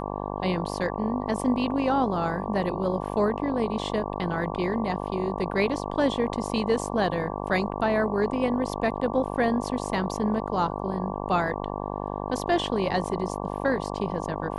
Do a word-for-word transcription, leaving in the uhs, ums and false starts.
I am certain, as indeed we all are, that it will afford your ladyship and our dear nephew the greatest pleasure to see this letter, franked by our worthy and respectable friend Sir Sampson Maclaughlan, Bart, especially as it is the first he has ever